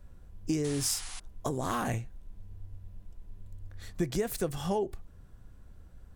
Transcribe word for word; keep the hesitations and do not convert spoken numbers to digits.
is a lie. The gift of hope